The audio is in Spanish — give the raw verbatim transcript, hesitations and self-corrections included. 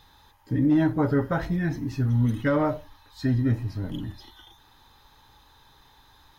Tenía cuatro páginas y se publicaba seis veces al mes.